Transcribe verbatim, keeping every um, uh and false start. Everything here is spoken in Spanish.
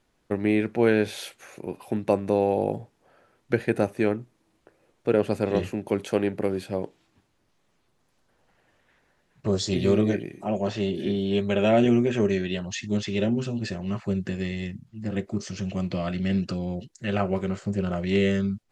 Dormir, pues, juntando vegetación, podríamos Sí, hacernos un colchón improvisado. pues sí, yo creo que Y algo así. sí, Y en verdad yo creo que sobreviviríamos. Si consiguiéramos, aunque sea una fuente de, de recursos en cuanto a alimento, el agua que nos funcionara bien.